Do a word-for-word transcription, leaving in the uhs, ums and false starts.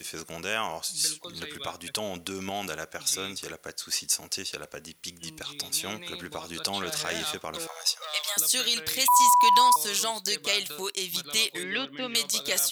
effets secondaires. Alors, la plupart du temps, on demande à la personne si elle n'a pas de soucis de santé, si elle n'a pas des pics d'hypertension. La plupart du temps, le travail est fait par le pharmacien. Et bien sûr, il précise que dans ce genre de cas, il faut éviter l'automédication.